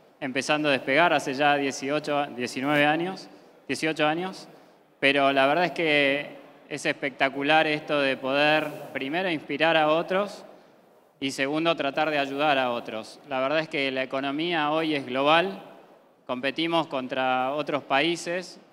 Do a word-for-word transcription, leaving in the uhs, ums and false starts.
empezando a despegar hace ya dieciocho, diecinueve años, dieciocho años, pero la verdad es que es espectacular esto de poder, primero, inspirar a otros y segundo, tratar de ayudar a otros. La verdad es que la economía hoy es global, competimos contra otros países